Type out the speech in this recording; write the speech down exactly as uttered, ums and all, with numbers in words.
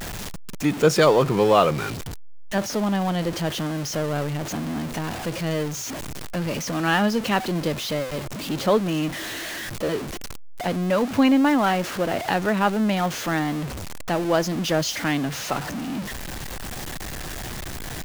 That's the outlook of a lot of men. That's the one I wanted to touch on. I'm so glad we had something like that because, okay, so when I was with Captain Dipshit, he told me that at no point in my life would I ever have a male friend that wasn't just trying to fuck me.